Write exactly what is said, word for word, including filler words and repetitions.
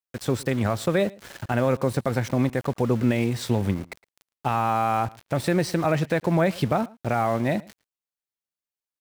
jsou stejný hlasově, anebo dokonce pak začnou mít jako podobný slovník. A tam si myslím ale, že to je jako moje chyba, reálně,